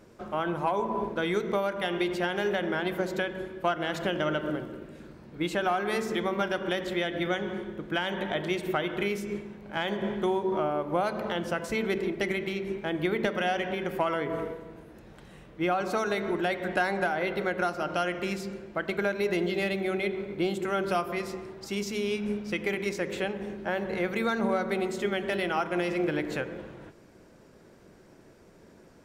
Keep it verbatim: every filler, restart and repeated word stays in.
on how the youth power can be channeled and manifested for national development. We shall always remember the pledge we had given to plant at least five trees and to uh, work and succeed with integrity and give it a priority to follow it. We also like, would like to thank the I I T Madras authorities, particularly the engineering unit, Dean Students Office, C C E, security section, and everyone who have been instrumental in organizing the lecture.